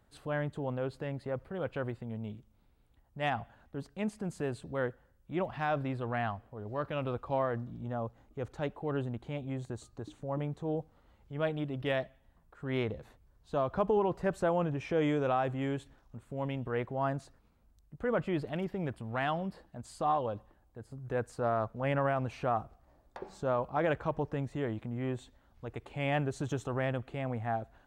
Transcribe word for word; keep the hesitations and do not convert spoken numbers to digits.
flaring tool and those things, you have pretty much everything you need. Now, there's instances where you don't have these around, or you're working under the car and you know you have tight quarters and you can't use this, this forming tool. You might need to get creative. So a couple little tips I wanted to show you that I've used when forming brake winds. You pretty much use anything that's round and solid that's, that's uh, laying around the shop. So I got a couple things here. You can use like a can. This is just a random can we have.